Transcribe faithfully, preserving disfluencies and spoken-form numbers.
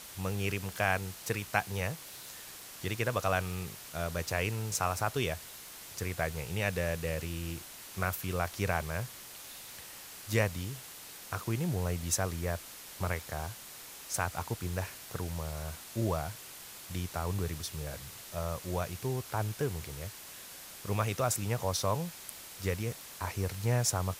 mengirimkan ceritanya. Jadi kita bakalan uh, bacain salah satu ya ceritanya. Ini ada dari Nafila Kirana. Jadi aku ini mulai bisa lihat mereka saat aku pindah ke rumah Ua di tahun dua ribu sembilan. Uh, Ua itu tante mungkin ya. Rumah itu aslinya kosong, jadi akhirnya sama